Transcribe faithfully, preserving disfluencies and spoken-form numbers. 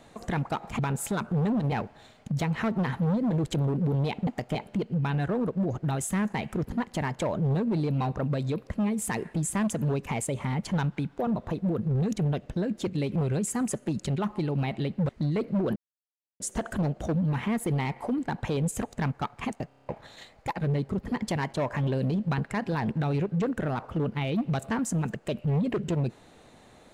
ត្រាំកក់បានស្លាប់នឹងម្នាក់យ៉ាងហោចណាស់មានមនុស្សចំនួនbốnនាក់តកែទៀតបានរងរបួសដោយសារតែគ្រោះថ្នាក់ចរាចរណ៍នៅវេលាម៉ោងeightយប់ថ្ងៃសៅរ៍ទីthirty-oneខែសីហាឆ្នាំtwo thousand twenty-fourនៅចំណុចផ្លូវជាតិលេខone thirty-twoចន្លោះគីឡូម៉ែត្រលេខលេខfourស្ថិតក្នុងភូមិមហាសេនាឃុំតាភេនស្រុកត្រាំកក់ខេត្តតាកែវករណីគ្រោះថ្នាក់ចរាចរណ៍ខាងលើនេះបានកើតឡើងដោយរថយន្តក្រឡាប់ខ្លួនឯងបើតាមសមត្ថកិច្ចមានរថយន្ត